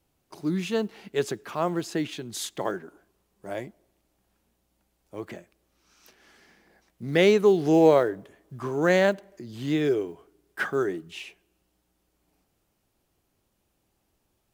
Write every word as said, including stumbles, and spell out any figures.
conclusion. It's a conversation starter, right? Okay. May the Lord grant you courage.